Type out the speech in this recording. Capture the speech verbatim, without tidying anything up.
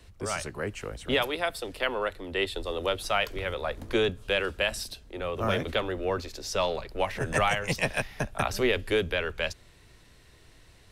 This right. is a great choice, right? Yeah, we have some camera recommendations on the website. We have it like good, better, best. You know, the All way right. Montgomery Wards used to sell like washer and dryers. yeah. uh, so we have good, better, best.